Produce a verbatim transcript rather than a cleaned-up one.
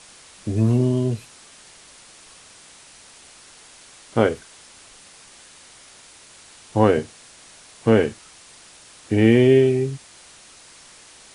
うーん。はい。はい。はい。へえ。